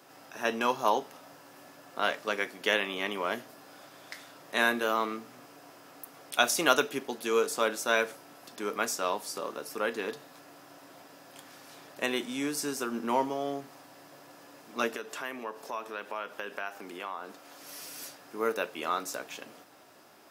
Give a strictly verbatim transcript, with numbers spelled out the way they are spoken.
I had no help, like, like I could get any anyway. And um, I've seen other people do it, so I decided to do it myself, so that's what I did. And it uses a normal, like a time warp clock that I bought at Bed Bath and Beyond. Where's that Beyond section?